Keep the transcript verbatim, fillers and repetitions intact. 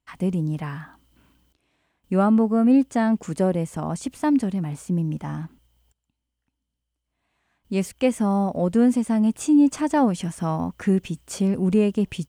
받으리니라. 요한복음 일 장 구 절에서 십삼 절의 말씀입니다. 예수께서 어두운 세상에 친히 찾아오셔서 그 빛을 우리에게 비추